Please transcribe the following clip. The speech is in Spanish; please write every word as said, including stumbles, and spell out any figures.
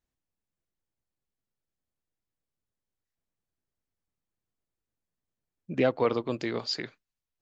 De acuerdo contigo, sí.